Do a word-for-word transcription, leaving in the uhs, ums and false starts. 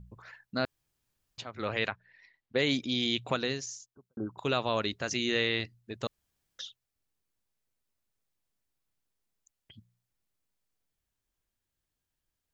No, mucha flojera. Ve, y, y ¿cuál es tu película favorita así de, de todo?